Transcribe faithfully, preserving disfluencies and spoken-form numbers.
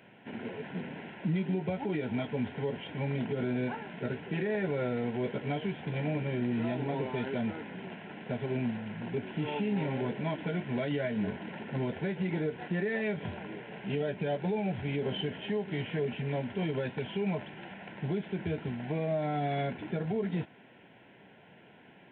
не глубоко я знаком с творчеством Игоря Растеряева, вот, отношусь к нему, ну, я не могу сказать там с особым восхищением, вот, но абсолютно лояльно. Вот, кстати, Игорь Растеряев, и Вася Обломов, и Ира Шевчук, и еще очень много кто, и Вася Шумов выступят в Петербурге